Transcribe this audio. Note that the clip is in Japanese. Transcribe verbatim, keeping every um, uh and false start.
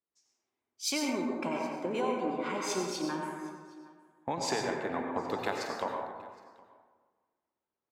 週にいっかい土曜日に配信します。音声だけのポッドキャストと